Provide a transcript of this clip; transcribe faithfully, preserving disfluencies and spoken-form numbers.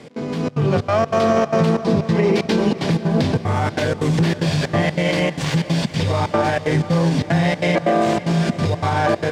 love me, why romance, why romance, why